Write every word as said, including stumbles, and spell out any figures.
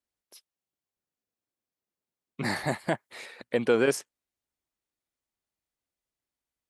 Entonces